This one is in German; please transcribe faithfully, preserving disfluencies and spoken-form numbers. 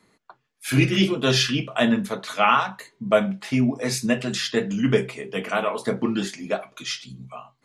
Friedrich unterschrieb einen Vertrag beim T U S Nettelstedt-Lübbecke, der gerade aus der Bundesliga abgestiegen war.